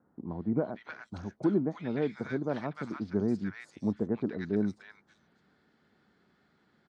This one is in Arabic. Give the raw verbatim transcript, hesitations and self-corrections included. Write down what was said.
ما هو دي بقى ما هو كل اللي إحنا ده تخيّلي بقى العسل، الزبادي، منتجات الألبان.